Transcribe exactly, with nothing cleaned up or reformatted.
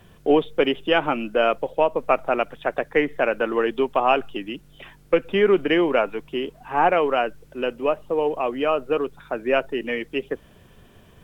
اوس پرېختیا هم د پخوا په پرتله په چټکۍ سره د لوړېدو په حال کې دي. په تیرو دریو ورځو کې هر ورځ له دوه سوه او یا زرو څخه زیاتې نوې پیښې